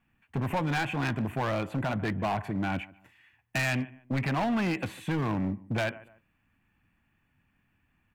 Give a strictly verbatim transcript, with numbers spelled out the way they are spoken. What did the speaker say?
to perform the national anthem before a, some kind of big boxing match. And we can only assume that